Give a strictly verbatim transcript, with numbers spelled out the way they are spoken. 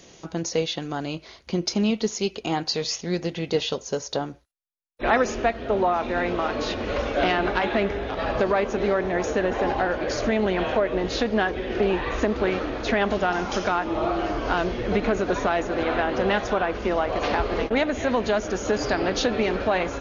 compensation money continue to seek answers through the judicial system. I respect the law very much, and I think the rights of the ordinary citizen are extremely important and should not be simply trampled on and forgotten um, because of the size of the event, and that's what I feel like is happening. We have a civil justice system that should be in place.